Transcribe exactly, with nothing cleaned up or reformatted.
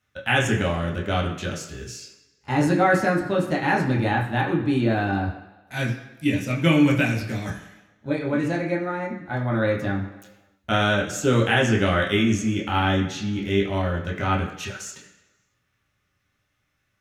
Azagar, the god of justice. Azagar sounds close to Asmagath. That would be, uh... As, yes, I'm going with Asgar. Wait, what is that again, Ryan? I want to write it down. Uh, so Azagar, A Z I G A R, the god of justice.